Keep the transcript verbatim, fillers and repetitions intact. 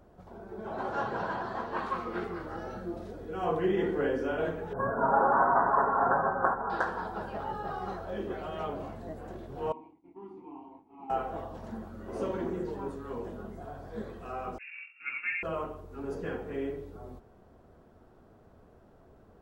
No, media praise, huh? um, well, first of all, uh, so many people in this room. Uh, on this campaign.